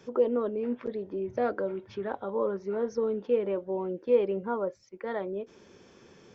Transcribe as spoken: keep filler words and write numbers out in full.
bivugwe noneho imvura igihe izagarukira aborozi bazongere bongere inka basigaranye